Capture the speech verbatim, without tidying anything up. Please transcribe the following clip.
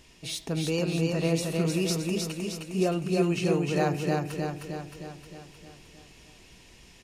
També l'interès florístic i el biogeogràfic.